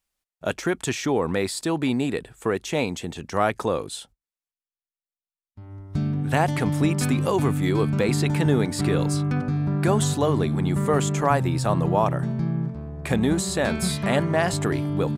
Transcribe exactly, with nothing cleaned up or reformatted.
A trip to shore may still be needed for a change into dry clothes. That completes the overview of basic canoeing skills. Go slowly when you first try these on the water. Canoe sense and mastery will